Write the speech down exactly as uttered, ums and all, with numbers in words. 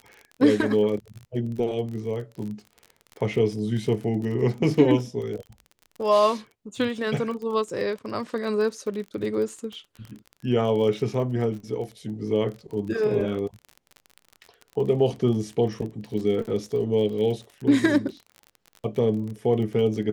Ja, genau, er hat meinen Namen gesagt und Pascha ist ein süßer Vogel oder sowas. So, ja. Wow, natürlich lernt er noch sowas, ey. Von Anfang an selbstverliebt und egoistisch. Ja, aber das haben wir halt sehr oft zu ihm gesagt. Und, Ja, ja. äh, und er mochte das SpongeBob-Intro sehr. Er ist da immer rausgeflogen und hat dann vor dem Fernseher